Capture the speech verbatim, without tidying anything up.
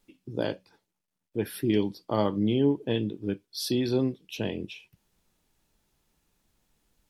that the fields are new and the seasons change.